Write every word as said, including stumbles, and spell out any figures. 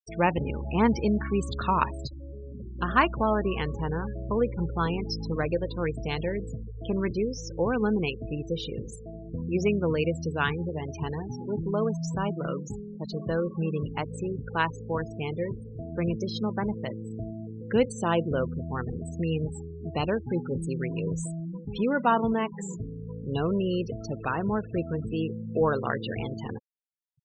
revenue, and increased cost. A high-quality antenna, fully compliant to regulatory standards, can reduce or eliminate these issues. Using the latest designs of antennas with lowest side lobes, such as those meeting E T S I Class four standards, bring additional benefits. Good side lobe performance means better frequency reuse, fewer bottlenecks, no need to buy more frequency or larger antennas.